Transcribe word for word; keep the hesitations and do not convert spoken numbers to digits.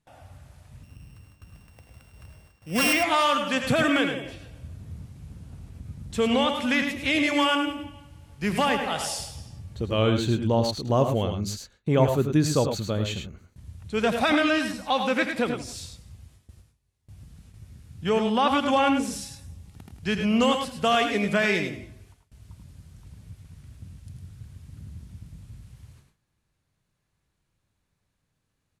We are determined to not let anyone divide us. To those who'd lost loved ones, he offered this observation. To the families of the victims, your loved ones did not die in vain.